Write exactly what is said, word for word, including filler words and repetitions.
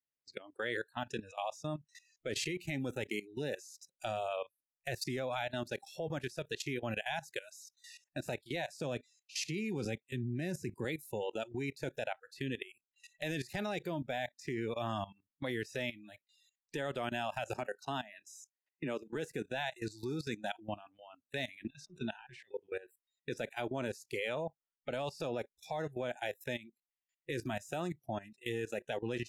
is going great. Her content is awesome. But she came with like a list of S E O items, like a whole bunch of stuff that she wanted to ask us. And it's like, yeah. So like she was like immensely grateful that we took that opportunity. And then it's kind of like going back to um, what you're saying, like Daryl Darnell has one hundred clients. You know, the risk of that is losing that one-on-one thing. And that's something that I struggled with. It's like, I want to scale, but also like part of what I think is my selling point is like that relationship